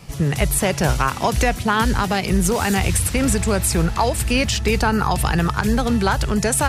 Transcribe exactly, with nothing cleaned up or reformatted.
et cetera. Ob der Plan aber in so einer Extremsituation aufgeht, steht dann auf einem anderen Blatt und deshalb